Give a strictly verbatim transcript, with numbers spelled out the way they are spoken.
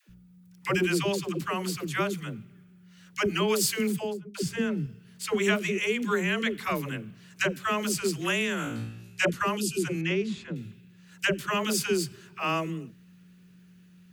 But it is also the promise of judgment. But Noah soon falls into sin. So we have the Abrahamic covenant that promises land, that promises a nation, that promises um,